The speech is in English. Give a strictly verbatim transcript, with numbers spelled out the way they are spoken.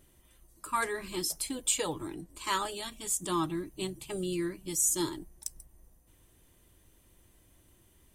Carter has two children, Talia, his daughter, and Tamir, his son.